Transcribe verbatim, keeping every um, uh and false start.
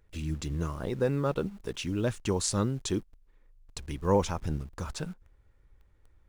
Do you deny, then, madam, that you left your son to—to be brought up in the gutter?"